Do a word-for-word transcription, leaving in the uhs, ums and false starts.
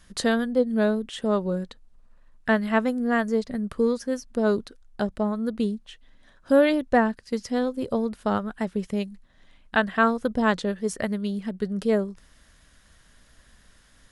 turned and rowed shoreward, and having landed and pulled his boat upon the beach, hurried back to tell the old farmer everything, and how the badger his enemy had been killed.